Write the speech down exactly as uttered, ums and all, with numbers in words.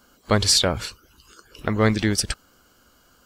bunch of stuff. I'm going to do is a